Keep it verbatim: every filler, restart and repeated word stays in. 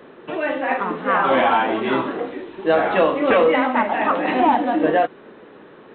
哦，好。对啊，已经要就就这叫。